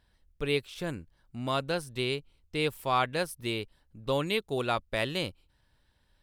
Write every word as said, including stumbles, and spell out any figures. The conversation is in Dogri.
प्रेक्षण मदर्स डे ते फादर्स डे दौनें कोला पैह्‌लें